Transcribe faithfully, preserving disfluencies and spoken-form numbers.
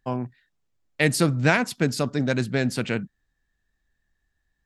And so that's been something that has been such a